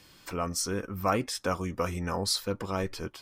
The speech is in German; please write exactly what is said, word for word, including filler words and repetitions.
Pflanze weit darüber hinaus verbreitet.